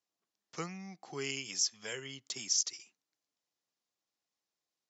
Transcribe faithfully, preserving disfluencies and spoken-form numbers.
Png kueh is very tasty.